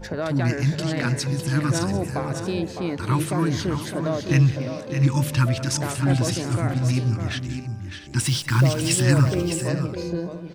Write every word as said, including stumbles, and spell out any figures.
扯到家人身上，然后把电线从驾驶室扯到电瓶，打开保险盖，dass ich gar nicht ich selber bin.